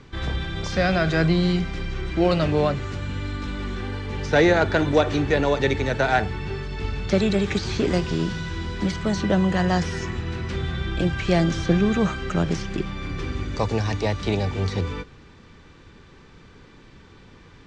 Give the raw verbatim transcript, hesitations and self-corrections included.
Saya nak jadi world number one. Saya akan buat impian awak jadi kenyataan. Jadi dari kecil lagi, Miss pun sudah menggalas impian seluruh keluarga Siddiq. Kau kena hati-hati dengan Kung Sen.